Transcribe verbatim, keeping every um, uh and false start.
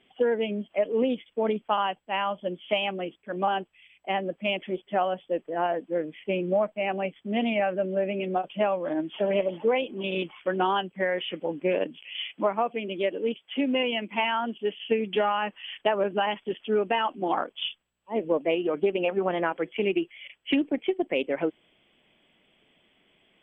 serving at least forty-five thousand families per month. And the pantries tell us that uh, they're seeing more families, many of them living in motel rooms. So we have a great need for non-perishable goods. We're hoping to get at least two million pounds this food drive that would last us through about March. Right, well, they are giving everyone an opportunity to participate. They're hosting